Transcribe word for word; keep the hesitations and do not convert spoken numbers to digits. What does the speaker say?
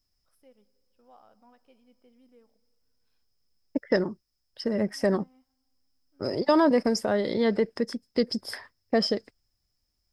série, tu vois, dans laquelle il était lui l'héros. Excellent. C'est excellent. Ouais. Euh, Il y en a des comme ça. Il y a des petites pépites cachées.